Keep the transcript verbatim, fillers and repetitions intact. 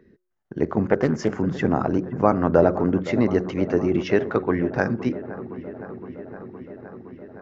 Le competenze funzionali vanno dalla conduzione di attività di ricerca con gli utenti